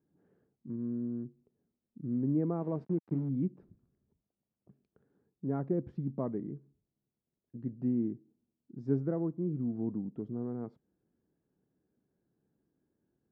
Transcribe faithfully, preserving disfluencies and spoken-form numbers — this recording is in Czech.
mě má vlastně krýt nějaké případy, kdy ze zdravotních důvodů, to znamená